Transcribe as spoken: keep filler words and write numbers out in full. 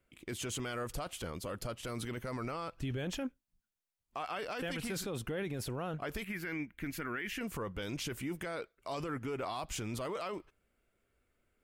it's just a matter of touchdowns. Are touchdowns going to come or not? Do you bench him? I, I San think Francisco's great against the run. I think he's in consideration for a bench. If you've got other good options, I would. I,